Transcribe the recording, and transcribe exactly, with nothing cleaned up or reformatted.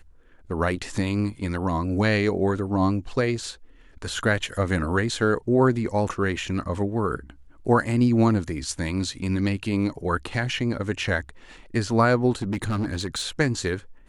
the right thing in the wrong way or the wrong place, the scratch of an eraser or the alteration of a word, or any one of these things in the making or cashing of a check is liable to become as expensive